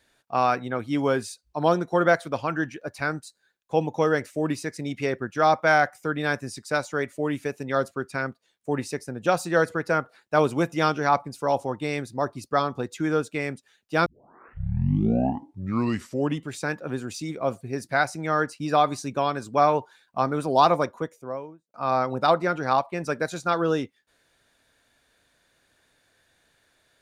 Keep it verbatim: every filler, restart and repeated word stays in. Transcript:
Uh, you know, he was among the quarterbacks with one hundred attempts. Colt McCoy ranked forty-sixth in E P A per dropback, thirty-ninth in success rate, forty-fifth in yards per attempt, forty-sixth in adjusted yards per attempt. That was with DeAndre Hopkins for all four games. Marquise Brown played two of those games. DeAndre nearly forty percent of his receive of his passing yards. He's obviously gone as well. Um, it was a lot of like quick throws. Uh, without DeAndre Hopkins, like that's just not really